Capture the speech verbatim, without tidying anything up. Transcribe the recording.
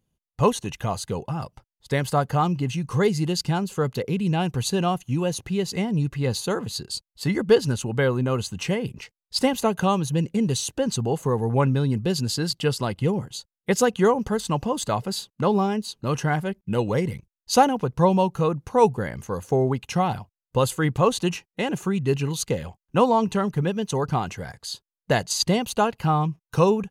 Postage costs go up. Stamps dot com gives you crazy discounts for up to eighty-nine percent off U S P S and U P S services, so your business will barely notice the change. Stamps dot com has been indispensable for over one million businesses just like yours. It's like your own personal post office. No lines, no traffic, no waiting. Sign up with promo code PROGRAM for a four-week trial, plus free postage and a free digital scale. No long-term commitments or contracts. That's Stamps dot com, code